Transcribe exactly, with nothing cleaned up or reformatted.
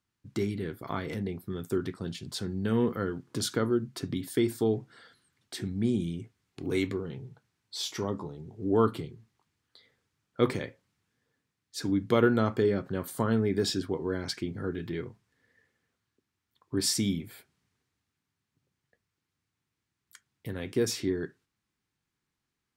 dative I ending from the third declension. So no, or discovered to be faithful to me, laboring, struggling, working. Okay, so we butter nape up. Now finally, this is what we're asking her to do. Receive. And I guess here,